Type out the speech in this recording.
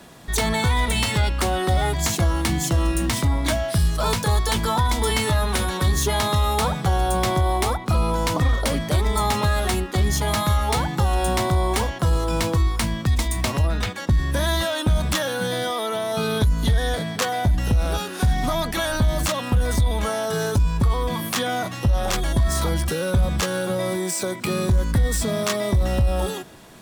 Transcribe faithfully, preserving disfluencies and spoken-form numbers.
Tiene mi de colección, son, son. Fotos del combo y dame mención. Oh, oh, oh, oh. Hoy tengo mala intención. Oh, oh, oh, oh. Ella hoy no tiene hora de llegar. No creen los hombres una desconfiada. Soltera pero dice que ya casada.